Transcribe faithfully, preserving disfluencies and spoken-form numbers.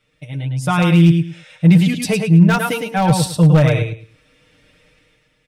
and anxiety. And if you take nothing else away,